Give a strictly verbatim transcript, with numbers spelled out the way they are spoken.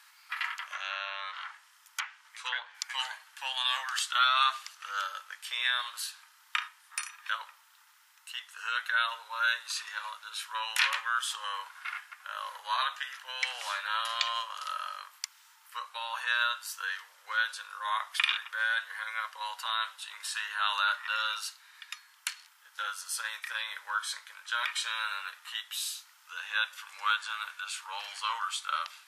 Um, pull, pull, pulling over stuff, the, the cams help keep the hook out of the way. You see how it just rolled over. So uh, a lot of people I know, uh, football heads, they wedge in rocks pretty bad. You're hung up all the time. But you can see how that does. It does the same thing. It works in conjunction, and it keeps the head from wedging. It just rolls over stuff.